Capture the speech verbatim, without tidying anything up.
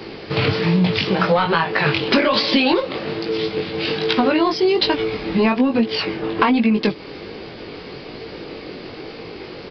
Klamárka. Prosím? Hovorila si niečo? Ja vôbec. Ani by mi to